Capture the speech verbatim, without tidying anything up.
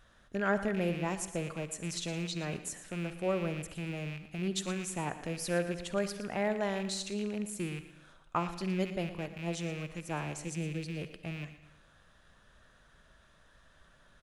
Then Arthur made vast banquets, and strange knights from the four winds came in, and each one sat there served with choice from air, land, stream, and sea, often mid-banquet, measuring with his eyes his neighbour's make and might.